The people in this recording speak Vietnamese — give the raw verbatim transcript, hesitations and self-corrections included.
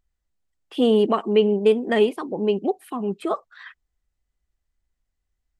Thì bọn mình đến đấy xong bọn mình book phòng trước.